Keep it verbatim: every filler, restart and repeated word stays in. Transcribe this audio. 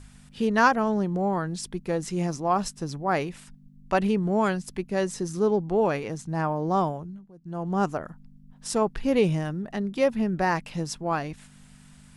He not only mourns because he has lost his wife, but he mourns because his little boy is now alone with no mother. So pity him and give him back his wife.